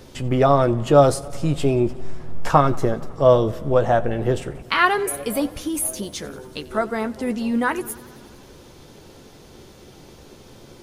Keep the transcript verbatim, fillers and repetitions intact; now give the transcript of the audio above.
beyond just teaching content of what happened in history. Adams is a peace teacher, a program through the United States